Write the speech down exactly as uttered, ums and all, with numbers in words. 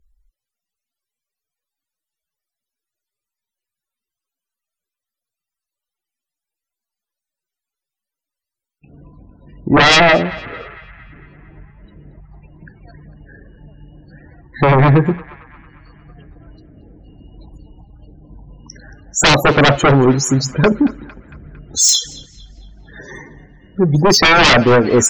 Ya. Sağ fotoğraf çok mucizevi cidden. Bir de şey vardı eski